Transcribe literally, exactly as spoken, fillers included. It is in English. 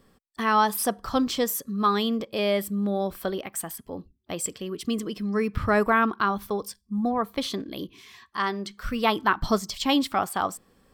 our subconscious mind is more fully accessible, basically, which means that we can reprogram our thoughts more efficiently and create that positive change for ourselves.